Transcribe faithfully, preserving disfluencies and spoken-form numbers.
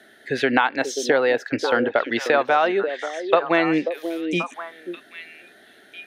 because they're not necessarily as concerned about resale value. But when e